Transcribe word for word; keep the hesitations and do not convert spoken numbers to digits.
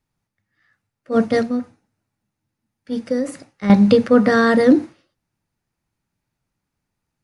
"Potamopicus antipodarum"